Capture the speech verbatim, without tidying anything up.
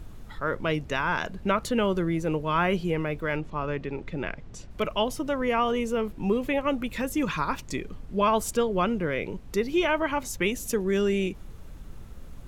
hurt my dad, not to know the reason why he and my grandfather didn't connect, but also the realities of moving on because you have to, while still wondering, did he ever have space to really